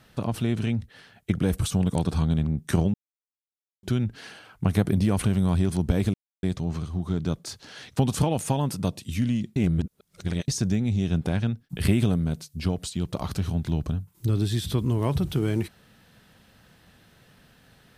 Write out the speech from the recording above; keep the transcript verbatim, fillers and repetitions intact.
de aflevering. Ik blijf persoonlijk altijd hangen in Kron. Maar ik heb in die aflevering wel heel veel bijgeleerd over hoe je dat... Ik vond het vooral opvallend dat jullie de meeste dingen hier intern regelen met jobs die op de achtergrond lopen. Hè. Dat is iets dat nog altijd te weinig